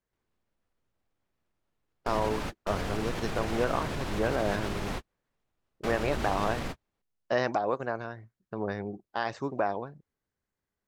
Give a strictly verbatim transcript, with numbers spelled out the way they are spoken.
Tao ờ không nhớ thì tao không nhớ đó, tao nhớ là Nguyên Anh ghét đào thôi. Ê, thằng Bảo quét Nguyên Anh thôi, xong rồi ai xuống Bảo á.